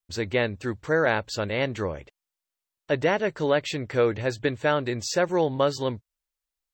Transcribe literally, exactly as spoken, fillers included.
again through prayer apps on Android. A data collection code has been found in several Muslim